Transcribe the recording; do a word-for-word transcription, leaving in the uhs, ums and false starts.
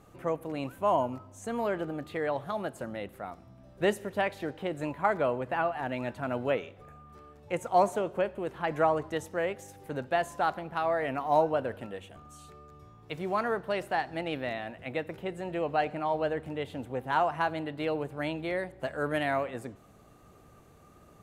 propylene foam, similar to the material helmets are made from. This protects your kids in cargo without adding a ton of weight. It's also equipped with hydraulic disc brakes for the best stopping power in all weather conditions. If you want to replace that minivan and get the kids into a bike in all weather conditions without having to deal with rain gear, the Urban Arrow is a